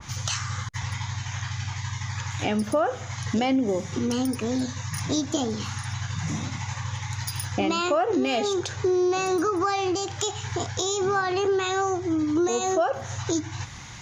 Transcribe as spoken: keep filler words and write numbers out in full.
M for mango. Mango. Eaten. N Man for nest. Mango बोल दे के E बोले mango. O for